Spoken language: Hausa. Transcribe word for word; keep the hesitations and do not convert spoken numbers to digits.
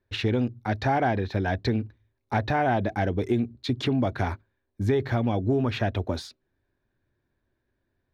ashirin a tara da talatin a tara da arba'in cikin baka zai kama goma sha takwas.